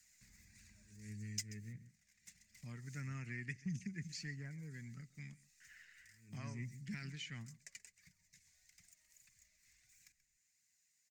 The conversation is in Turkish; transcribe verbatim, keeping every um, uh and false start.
R D R D. Harbiden ha R D ilgili bir şey gelmiyor benim aklıma. Al geldi şu an.